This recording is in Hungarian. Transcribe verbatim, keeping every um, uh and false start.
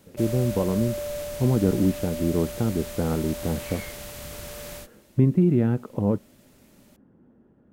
valamint a Magyar Újságíró Stáb összeállítása. Mint írják a